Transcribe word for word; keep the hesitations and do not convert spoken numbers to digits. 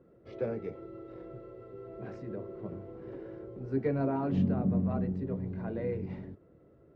Stärke. Lass sie doch kommen. Unser Generalstab erwartet sie doch in Calais.